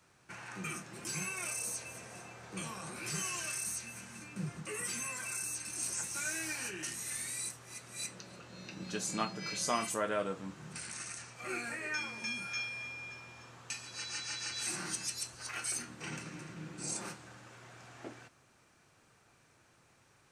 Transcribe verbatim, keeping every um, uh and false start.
Just knocked the croissants right out of him.